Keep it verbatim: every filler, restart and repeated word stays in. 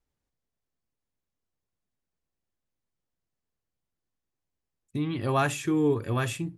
Sim, eu acho, eu acho